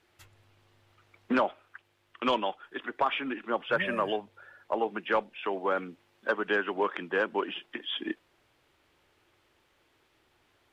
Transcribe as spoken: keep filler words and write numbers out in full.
No, no, no. It's my passion. It's my obsession. Yeah. I love, I love my job. So um, every day is a working day. But it's, it's,